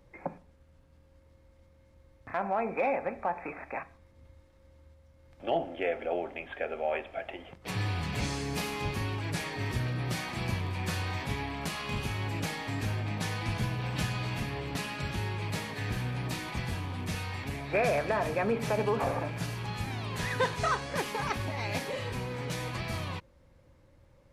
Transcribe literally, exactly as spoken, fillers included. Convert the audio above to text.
Han var en jävel på att fiska. Någon jävla ordning ska det vara i ett parti. Jävlar, jag missade bussen.